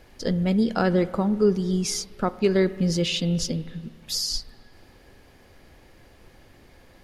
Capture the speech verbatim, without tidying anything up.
and many other Congolese popular musicians and groups.